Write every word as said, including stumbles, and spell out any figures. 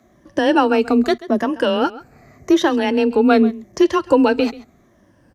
tới bao vây công kích và cắm cửa. Tiếp sau người anh em của mình, TikTok cũng bởi vì